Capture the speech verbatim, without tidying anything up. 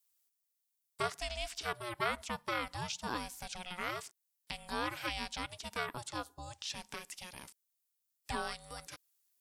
وقتی لیف کمربند رو برداشت و آهسته جلو رفت، انگار هیجانی که در اتاق بود شدت گرفت. با این